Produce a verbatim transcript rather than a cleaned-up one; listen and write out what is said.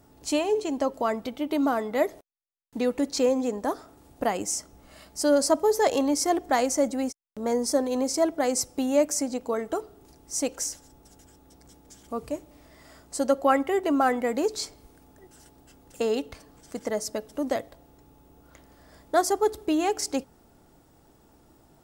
change in the quantity demanded due to change in the price. So, suppose the initial price, as we mentioned, initial price P x is equal to six. Okay. So, the quantity demanded is eight with respect to that. Now, suppose P x